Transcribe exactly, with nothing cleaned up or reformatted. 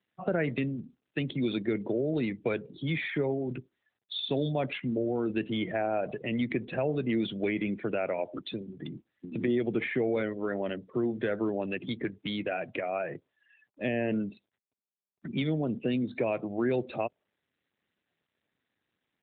that I didn't think he was a good goalie, but he showed so much more that he had, and you could tell that he was waiting for that opportunity to be able to show everyone and prove to everyone that he could be that guy. And even when things got real tough,